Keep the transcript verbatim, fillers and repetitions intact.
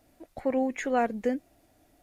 куруучулардын